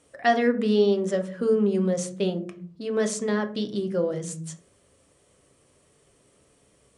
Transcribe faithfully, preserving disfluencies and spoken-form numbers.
Other beings of whom you must think. You must not be egoists.